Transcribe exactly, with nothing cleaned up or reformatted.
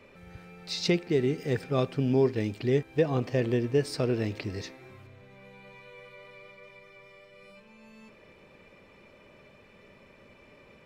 Çiçekleri eflatun mor renkli ve anterleri de sarı renklidir.